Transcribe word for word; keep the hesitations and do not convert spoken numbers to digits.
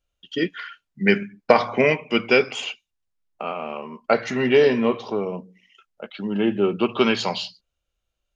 compliqué. Mais par contre, peut-être euh, accumuler une autre, euh, accumuler de- d'autres connaissances.